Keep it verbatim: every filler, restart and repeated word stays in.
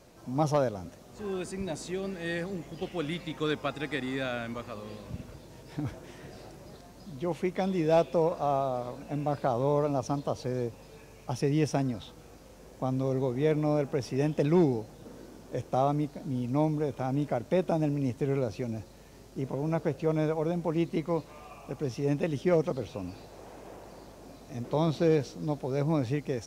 más adelante. Su designación es un cupo político de Patria Querida, embajador. Yo fui candidato a embajador en la Santa Sede hace diez años, cuando el gobierno del presidente Lugo estaba mi, mi nombre, estaba mi carpeta en el Ministerio de Relaciones, y por unas cuestiones de orden político el presidente eligió a otra persona. Entonces no podemos decir que